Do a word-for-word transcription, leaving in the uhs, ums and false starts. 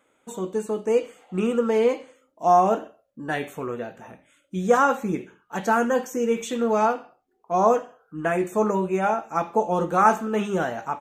सोते सोते नींद में और नाइटफॉल हो जाता है, या फिर अचानक से इरेक्शन हुआ और नाइटफॉल हो गया, आपको ऑर्गाज्म नहीं आया, आप